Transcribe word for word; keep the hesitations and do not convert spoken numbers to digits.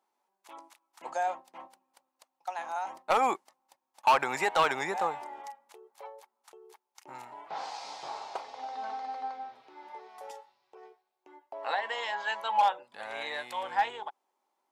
Ok không? Con này hả? Ừ. Thôi đừng giết tôi, đừng giết tôi. Ừ. Ladies and gentlemen, thì tôi thấy